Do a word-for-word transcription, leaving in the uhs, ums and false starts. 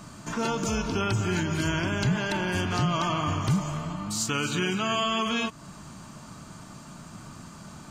कब तक नैना सजना